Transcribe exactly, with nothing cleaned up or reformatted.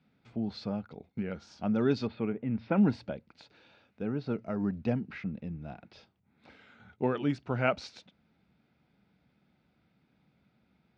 full circle. Yes. And there is a sort of, in some respects, there is a, a redemption in that. Or at least perhaps